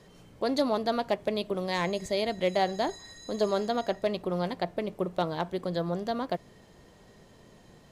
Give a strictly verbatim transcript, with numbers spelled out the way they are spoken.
கொஞ்சம் மொந்தமாக கட் பண்ணி கொடுங்க. அன்றைக்கி செய்கிற ப்ரெட்டாக இருந்தால் கொஞ்சம் மொந்தமாக கட் பண்ணி கொடுங்கன்னா கட் பண்ணி கொடுப்பாங்க. அப்படி கொஞ்சம் மொந்தமாக கட்